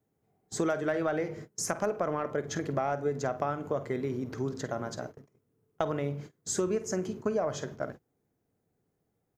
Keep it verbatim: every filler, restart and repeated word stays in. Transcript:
सोलह जुलाई वाले सफल परमाणु परीक्षण के बाद वे जापान को अकेले ही धूल चटाना चाहते थे। अब उन्हें सोवियत संघ की कोई आवश्यकता नहीं।